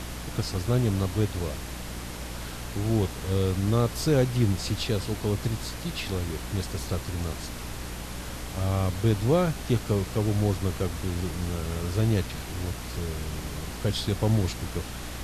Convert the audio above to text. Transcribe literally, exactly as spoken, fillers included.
только сознанием на бэ два. Вот. На цэ один сейчас около тридцати человек вместо ста тринадцати. А бэ два, тех, кого можно как бы занять вот, в качестве помощников,